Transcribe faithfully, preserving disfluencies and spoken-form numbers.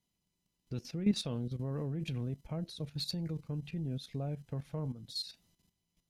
The three songs were originally parts of a single continuous live performance.